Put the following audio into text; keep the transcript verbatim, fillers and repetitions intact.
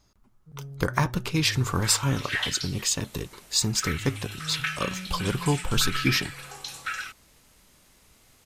Their application for asylum has been accepted since they're victims of political persecution.